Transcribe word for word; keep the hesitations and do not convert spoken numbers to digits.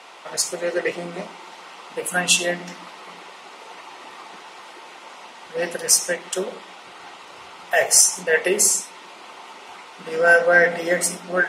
हम इसको जैसे लिखेंगे differentiate with respect to x, that is dy by dx equal